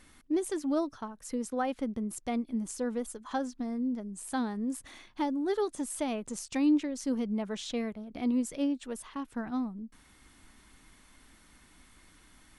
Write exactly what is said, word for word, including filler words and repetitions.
Missus Wilcox, whose life had been spent in the service of husband and sons, had little to say to strangers who had never shared it and whose age was half her own.